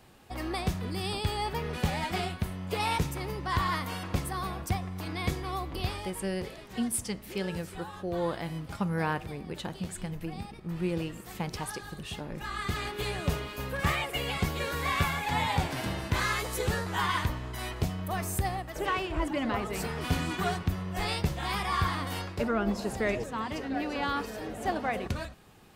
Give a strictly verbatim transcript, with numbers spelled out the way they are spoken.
There's an instant feeling of rapport and camaraderie, which I think is going to be really fantastic for the show. Today has been amazing. Everyone's just very excited, and here we are celebrating.